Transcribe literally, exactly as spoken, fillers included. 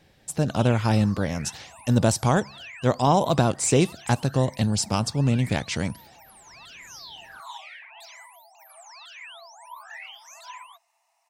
than other high-end brands. And the best part? They're all about safe, ethical, and responsible manufacturing.